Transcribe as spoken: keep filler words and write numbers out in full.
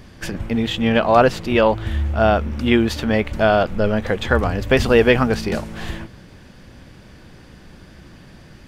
in each unit, a lot of steel uh, used to make uh, the Minicart turbine. It's basically a big hunk of steel.